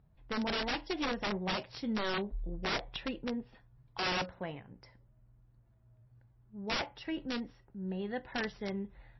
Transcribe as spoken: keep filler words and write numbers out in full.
then what I like to do is I like to know what treatments are planned. What treatments may the person